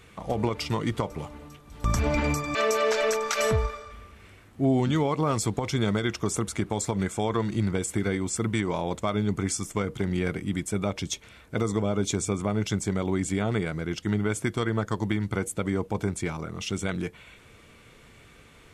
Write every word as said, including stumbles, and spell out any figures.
Oblačno i toplo. U New Orleansu počinje američko-srpski poslovni forum Investiraj u Srbiju, a otvaranju prisustvuje premijer Ivica Dačić. Razgovarat će sa zvaničnicima Luizijane i američkim investitorima kako bi im predstavio potencijale naše zemlje.